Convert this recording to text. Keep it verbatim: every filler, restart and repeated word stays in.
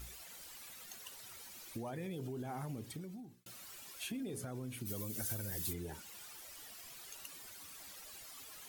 Wane ne Bola Ahmed Tinubu? Shi ne sabon shugaban ƙasar Najeriya.